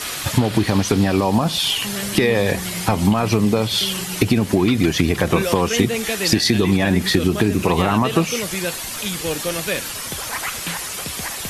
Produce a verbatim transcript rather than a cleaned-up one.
βαθμό που είχαμε στο μυαλό μας και θαυμάζοντας εκείνο που ο ίδιος είχε κατορθώσει στη σύντομη άνοιξη του τρίτου προγράμματος,